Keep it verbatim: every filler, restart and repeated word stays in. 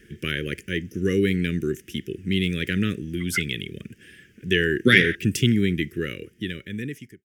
by like a growing number of people, meaning like I'm not losing anyone. They're, right. they're continuing to grow, you know, and then if you could